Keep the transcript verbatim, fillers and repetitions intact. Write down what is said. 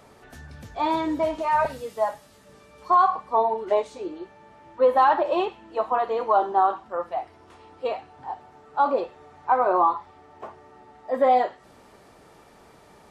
And here is a popcorn machine. Without it, your holiday will not perfect. Here, uh, okay, everyone. The